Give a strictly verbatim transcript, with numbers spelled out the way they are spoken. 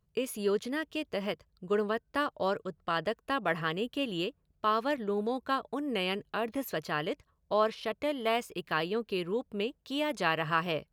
इस योजना के तहत गुणवत्ता और उत्पादकता बढ़ाने के लिए पावरलूमों का उन्नयन अर्ध स्वचालित और शटल लैस इकाइयों के रूप में किया जा रहा है।